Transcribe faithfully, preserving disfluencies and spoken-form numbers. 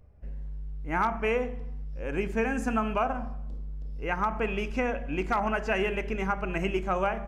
यहाँ पे reference number यहाँ पे लिखे लिखा होना चाहिए, लेकिन यहाँ पर नहीं लिखा हुआ है।